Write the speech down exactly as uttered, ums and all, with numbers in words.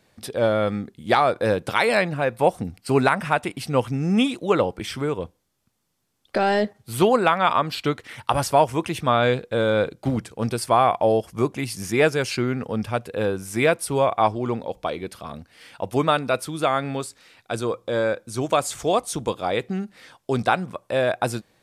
Und, ähm, ja, äh, dreieinhalb Wochen. So lang hatte ich noch nie Urlaub, ich schwöre. Geil. So lange am Stück, aber es war auch wirklich mal äh, gut und es war auch wirklich sehr, sehr schön und hat äh, sehr zur Erholung auch beigetragen. Obwohl man dazu sagen muss, also äh, sowas vorzubereiten und dann, äh, also